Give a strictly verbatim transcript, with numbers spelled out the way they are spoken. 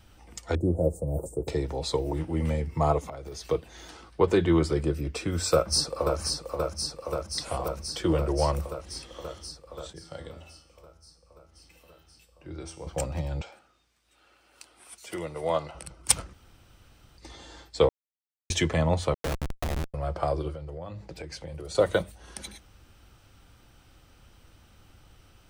I do have some extra cable, so we, we may modify this, but what they do is they give you two sets of that's that's that's that's two into one. That's that's let's see if I can do this with one hand. Two into one. So these two panels, so I put my positive into one. That takes me into a second.